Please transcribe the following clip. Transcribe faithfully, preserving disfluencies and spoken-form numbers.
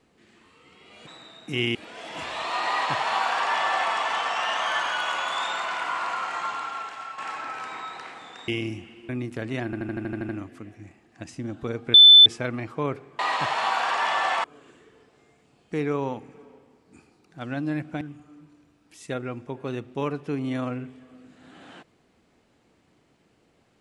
Y... y en italiano, no, no, no, no, porque así me puedo expresar mejor. Pero hablando en español, se habla un poco de portuñol.